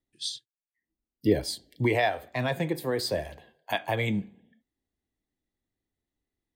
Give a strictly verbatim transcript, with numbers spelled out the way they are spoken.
Yes, we have. And I think it's very sad. I, I mean,